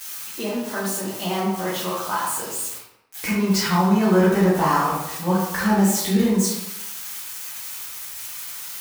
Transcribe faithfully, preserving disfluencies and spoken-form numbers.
in-person and virtual classes. Can you tell me a little bit about what kind of students